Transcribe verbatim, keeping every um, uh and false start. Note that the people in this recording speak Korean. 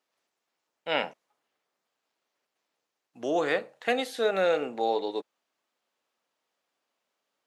응. 뭐 해? 테니스는 뭐 너도